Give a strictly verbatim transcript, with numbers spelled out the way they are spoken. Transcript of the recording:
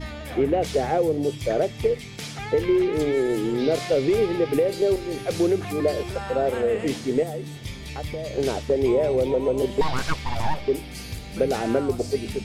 الى تعاون مشترك اللي نرتضيه لبلادنا واللي نحبوا نمشوا الى استقرار اجتماعي حتى نعتنيها ونبدأ بالعمل وبقدرة